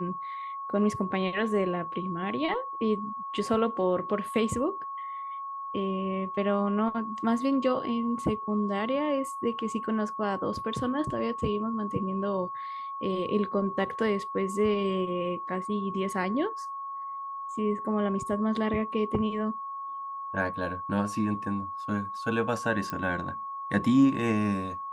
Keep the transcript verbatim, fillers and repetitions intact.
con mis compañeros de la primaria, y yo solo por, por Facebook. Eh, pero no, más bien yo en secundaria es de que sí conozco a dos personas, todavía seguimos manteniendo eh, el contacto después de casi diez años. Sí, es como la amistad más larga que he tenido. Ah, claro. No, sí, entiendo. Suele, suele pasar eso, la verdad. ¿Y a ti, eh,